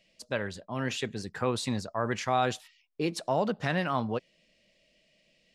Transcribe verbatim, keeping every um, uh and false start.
better? Is it ownership? Is it coasting? Is it arbitrage? It's all dependent on what